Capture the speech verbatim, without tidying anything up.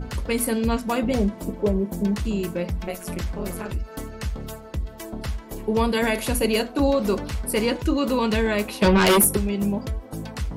Tô pensando nas boy bands, tipo N Sync, Backstreet Boys, sabe? O One Direction seria tudo. Seria tudo One Direction, mas o mínimo